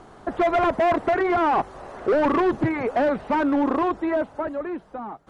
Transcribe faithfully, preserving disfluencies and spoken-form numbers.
Hecho de la portería, Urruti, el San Urruti españolista.